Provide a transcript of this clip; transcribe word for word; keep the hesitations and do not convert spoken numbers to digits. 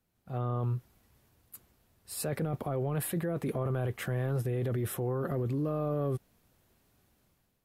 Um, second up, I want to figure out the automatic trans, the A W four. I would love